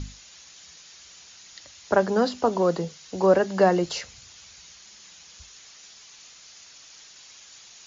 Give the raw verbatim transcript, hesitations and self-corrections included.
Прогноз погоды. Город Галич.